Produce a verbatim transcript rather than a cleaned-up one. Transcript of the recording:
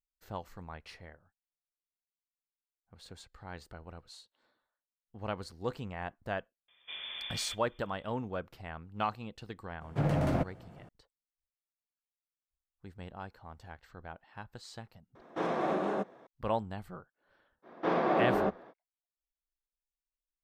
fell from my chair. I was so surprised by what I was what I was looking at that I swiped at my own webcam, knocking it to the ground and breaking it. We've made eye contact for about half a second, but I'll never, ever